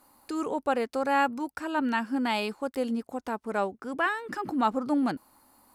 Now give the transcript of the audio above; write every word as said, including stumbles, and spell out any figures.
Tour अपारेटरआ book खालामना होनाय ह'टेलनि खथाफोराव गोबां खांखमाफोर दंमोन।